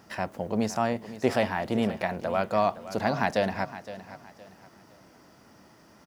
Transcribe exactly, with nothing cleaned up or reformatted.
ครับผมก็มีสร้อยที่เคยหายที่นี่เหมือนกันแต่ว่าก็สุดท้ายก็หาเจอนะครับ